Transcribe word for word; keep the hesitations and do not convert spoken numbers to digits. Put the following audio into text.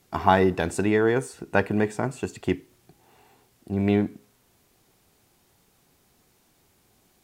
high density areas, that can make sense, just to keep, you mean,